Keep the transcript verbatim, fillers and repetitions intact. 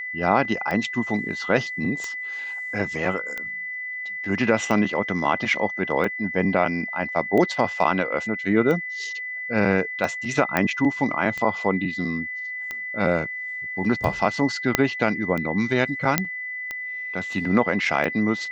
Ja, die Einstufung ist rechtens. Äh, wäre, würde das dann nicht automatisch auch bedeuten, wenn dann ein Verbotsverfahren eröffnet würde, äh, dass diese Einstufung einfach von diesem äh, Bundesverfassungsgericht dann übernommen werden kann, dass die nur noch entscheiden müssen,